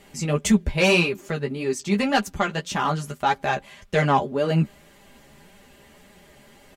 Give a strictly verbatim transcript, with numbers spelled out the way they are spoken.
you know, to pay for the news. Do you think that's part of the challenge, is the fact that they're not willing